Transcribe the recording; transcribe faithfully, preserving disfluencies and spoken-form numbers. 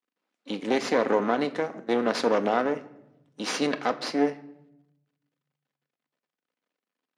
Iglesia románica de una sola nave y sin ábside,